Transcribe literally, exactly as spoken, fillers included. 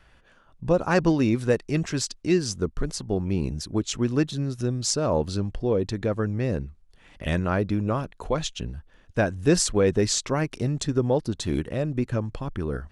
But I believe that interest is the principal means which religions themselves employ to govern men, and I do not question that this way they strike into the multitude and become popular.